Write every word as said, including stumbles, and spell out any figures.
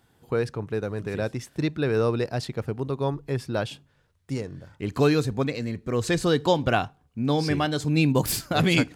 Jueves completamente sí. gratis. doble u doble u doble u punto ashicafe punto com slash tienda. El código se pone en el proceso de compra. No sí. me mandas un inbox a mí.